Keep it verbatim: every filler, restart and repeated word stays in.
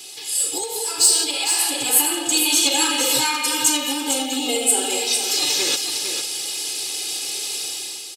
Ruft auch schon der erste Elefant, den ich gerade gefragt hatte, wo denn die Mensa wäre.